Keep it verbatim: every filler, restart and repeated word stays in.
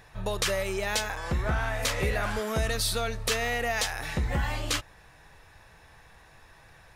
botella y las mujeres solteras.